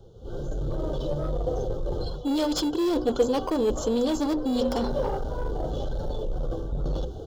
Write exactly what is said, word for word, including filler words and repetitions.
Мне очень приятно познакомиться. Меня зовут Ника.